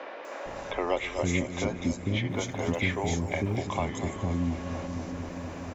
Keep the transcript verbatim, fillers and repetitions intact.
Karash fried chicken, chicken karash roll, and okayu.